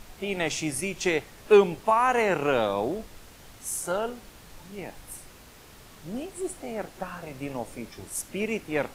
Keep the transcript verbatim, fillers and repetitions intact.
tine și zice, îmi pare rău, să-l ierți. Nu există iertare din oficiu. Spirit iertare